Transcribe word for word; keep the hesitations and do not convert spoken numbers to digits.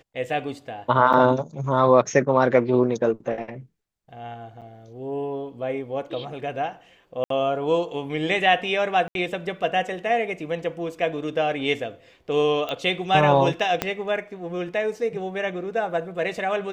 ऐसा कुछ था। हाँ हाँ, वो अक्षय कुमार का व्यू निकलता है। हाँ हाँ, वो भाई बहुत कमाल का था। और वो वो मिलने जाती है और बाद में ये सब जब पता चलता है ना कि चिमन चप्पू उसका गुरु था और ये सब, तो अक्षय कुमार हाँ बोलता अक्षय कुमार वो बोलता है उससे कि वो मेरा गुरु था, बाद में परेश रावल